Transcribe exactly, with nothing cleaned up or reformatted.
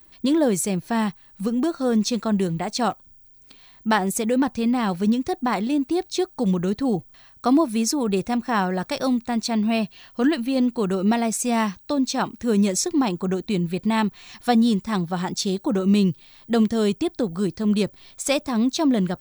những lời gièm pha, vững bước hơn trên con đường đã chọn. Bạn sẽ đối mặt thế nào với những thất bại liên tiếp trước cùng một đối thủ? Có một ví dụ để tham khảo là cách ông Tan Chanh Hoe, huấn luyện viên của đội Malaysia, tôn trọng, thừa nhận sức mạnh của đội tuyển Việt Nam và nhìn thẳng vào hạn chế của đội mình, đồng thời tiếp tục gửi thông điệp sẽ thắng trong lần gặp